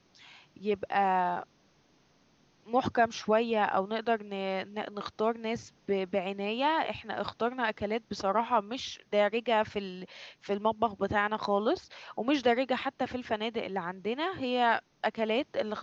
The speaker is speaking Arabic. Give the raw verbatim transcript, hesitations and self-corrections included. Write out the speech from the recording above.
يبقى محكم شوية او نقدر نختار ناس بعناية. احنا اخترنا اكلات بصراحة مش دارجة في في المطبخ بتاعنا خالص، ومش دارجة حتى في الفنادق اللي عندنا. هي اكلات اللي